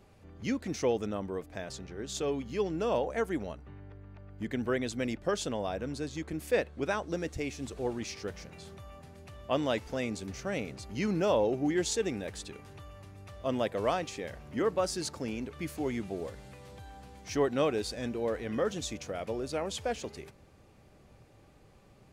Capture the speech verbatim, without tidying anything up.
You control the number of passengers, so you'll know everyone. You can bring as many personal items as you can fit without limitations or restrictions. Unlike planes and trains, you know who you're sitting next to. Unlike a rideshare, your bus is cleaned before you board. Short notice and/or emergency travel is our specialty.